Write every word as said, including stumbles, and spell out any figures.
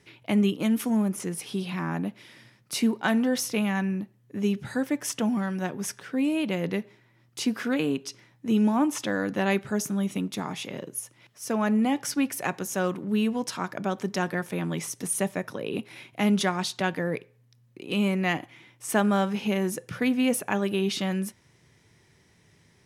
and the influences he had to understand the perfect storm that was created to create the monster that I personally think Josh is. So on next week's episode, we will talk about the Duggar family specifically and Josh Duggar in some of his previous allegations.